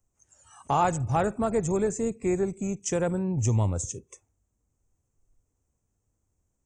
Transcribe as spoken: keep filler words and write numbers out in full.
आज भारत मां के झोले से केरल की चेरामन जुमा मस्जिद।